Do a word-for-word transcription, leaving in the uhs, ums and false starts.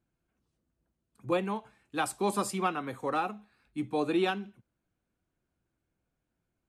bueno, las cosas iban a mejorar y podrían